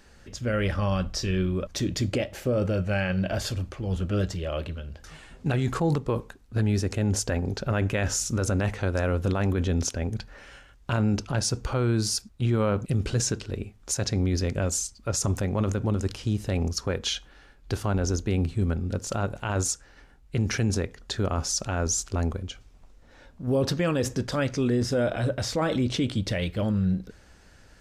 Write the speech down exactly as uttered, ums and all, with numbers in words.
It's very hard to, to, to get further than a sort of plausibility argument. Now, you call the book The Music Instinct, and I guess there's an echo there of the language instinct. And I suppose you're implicitly setting music as, as something, one of the one of the key things which define us as being human. That's as, as intrinsic to us as language. Well, to be honest, the title is a, a slightly cheeky take on